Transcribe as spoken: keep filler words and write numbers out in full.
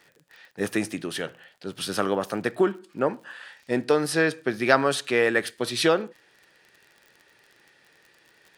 de esta institución. Entonces, pues es algo bastante cool, ¿no? Entonces, pues digamos que la exposición